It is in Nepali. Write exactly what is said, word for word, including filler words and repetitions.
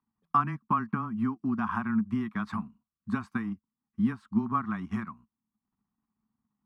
अनेक पल्ट यो उदाहरण दिएका छौं, जस्तै यस गोबरलाई हेरौं।